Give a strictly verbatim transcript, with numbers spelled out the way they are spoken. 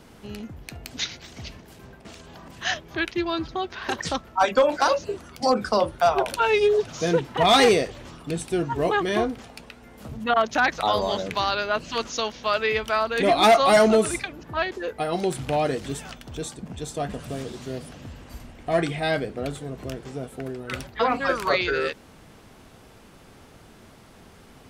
fifty-one club pals. I don't have fifty-one club pals. Then buy it, Mister Broke Man. No, Tax almost it. bought it. That's what's so funny about it. No, I, so I almost, find it. I almost bought it just, just, just so I could play it with Drift. I already have it, but I just want to play it because I have forty right now. Underrated.